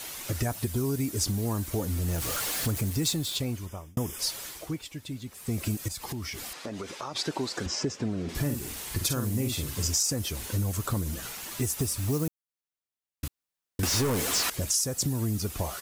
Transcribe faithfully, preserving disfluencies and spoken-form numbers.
Adaptability is more important than ever. When conditions change without notice, quick strategic thinking is crucial. And with obstacles consistently impending, determination is essential in overcoming them. It's this willing resilience that sets Marines apart.